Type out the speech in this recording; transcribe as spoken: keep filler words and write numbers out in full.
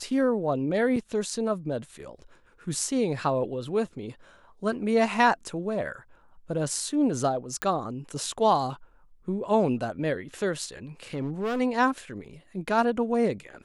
Tier one Mary Thurston of Medfield, who, seeing how it was with me, lent me a hat to wear. But as soon as I was gone, the squaw, who owned that Mary Thurston, came running after me, and got it away again.